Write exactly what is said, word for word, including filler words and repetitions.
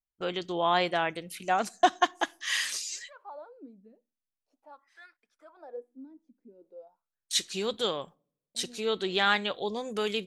Böyle dua ederdin filan. Şifre falan mıydı? Kitaptan, kitabın arasından çıkıyordu. Çıkıyordu. Evet. Çıkıyordu. Yani onun böyle